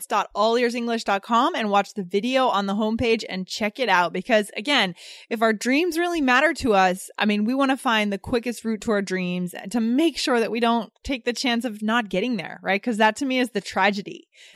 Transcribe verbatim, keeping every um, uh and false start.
dot all ears english dot com and watch the video on the homepage and check it out. Because again, if our dreams really matter to us, I mean, we want to find the quickest route to our dreams to make sure that we don't take the chance of not getting there, right? Because that to me is the tragedy.